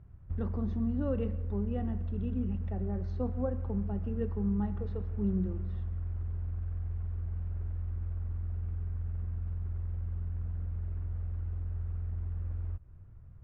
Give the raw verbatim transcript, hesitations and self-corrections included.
Los consumidores podían adquirir y descargar software compatible con Microsoft Windows.